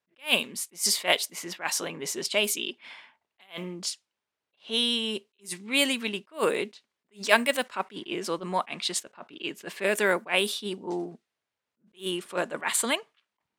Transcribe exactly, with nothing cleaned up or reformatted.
games. This is fetch, this is wrestling, this is chasey. And he is really, really good. The younger the puppy is, or the more anxious the puppy is, the further away he will be for the wrestling.